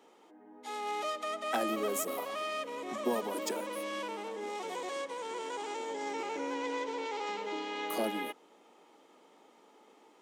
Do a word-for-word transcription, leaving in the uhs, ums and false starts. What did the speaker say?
علیرضا باباجانی کاری